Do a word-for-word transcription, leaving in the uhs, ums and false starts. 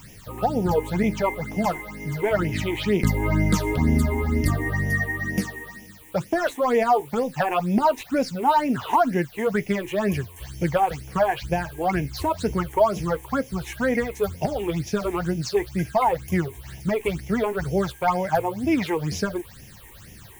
The pull ropes at each upper corner, very chic. The first Royale built had a monstrous nine hundred cubic inch engine. The Gotti crashed that one, and subsequent cars were equipped with straight eights of only seven hundred sixty-five cubes, making three hundred horsepower at a leisurely seven.